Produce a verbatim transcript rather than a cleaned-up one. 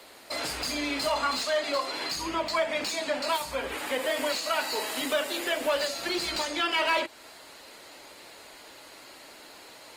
Mi Johan Ferio, tú no puedes que entiendes rapper, que tengo el frasco, invertiste en Wall Street y mañana hay...